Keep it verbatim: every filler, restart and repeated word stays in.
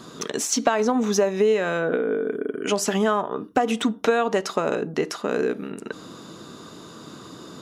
si par exemple vous avez, euh, j'en sais rien, pas du tout peur d'être, d'être, euh,